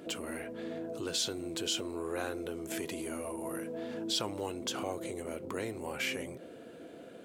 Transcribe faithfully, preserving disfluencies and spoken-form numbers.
or listen to some random video or someone talking about brainwashing,